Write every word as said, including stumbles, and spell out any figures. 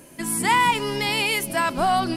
Save me, stop holding